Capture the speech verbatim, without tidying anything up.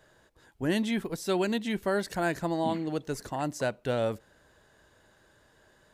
When did you, so when did you first kind of come along with this concept of